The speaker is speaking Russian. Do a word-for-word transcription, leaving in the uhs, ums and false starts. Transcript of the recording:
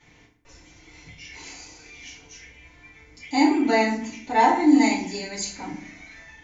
M-Band, правильная девочка.